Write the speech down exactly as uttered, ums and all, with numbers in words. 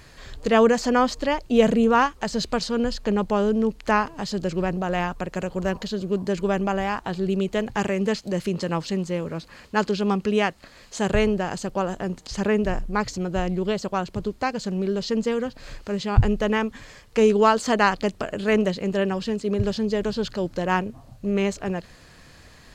treure la nostra i arribar a les persones que no poden optar a les del govern balear, perquè recordem que les del govern balear es limiten a rendes de fins a nou-cents euros. Nosaltres hem ampliat la renda, la renda màxima de lloguer a la qual es pot optar, que són mil dos-cents euros, per això entenem que igual serà aquestes rendes entre nou-cents i mil dos-cents euros les que optaran més en aquest.